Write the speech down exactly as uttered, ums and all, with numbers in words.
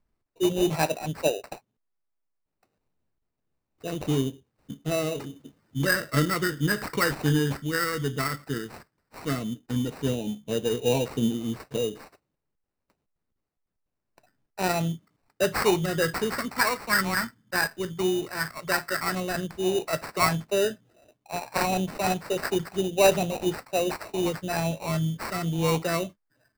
we need to have it unfold. Thank you. Uh, where, another next question is, where are the doctors from in the film? Are they all from the East Coast? Um, let's see. No, there are two from California. That would be uh, Doctor Anna Lemke at Stanford. Uh, Alan Francis, he, he was on the East Coast. He is now in San Diego.